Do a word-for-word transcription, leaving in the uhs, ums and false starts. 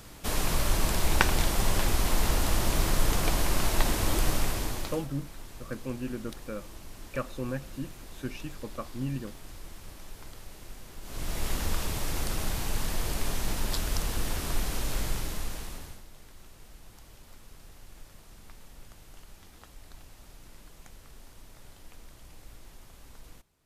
Sans doute, répondit le docteur, car son actif se chiffre par millions.